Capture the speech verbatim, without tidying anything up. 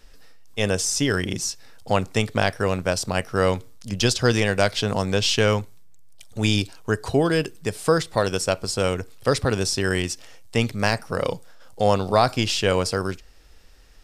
in a series on Think Macro, Invest Micro. You just heard the introduction on this show. We recorded the first part of this episode, first part of this series, Think Macro, on Rocky's show as our